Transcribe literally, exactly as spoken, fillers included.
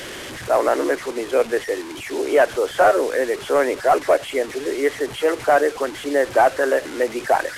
sau un anume furnizor de serviciu, iar dosarul electronic al pacientului este cel care conține datele medicale.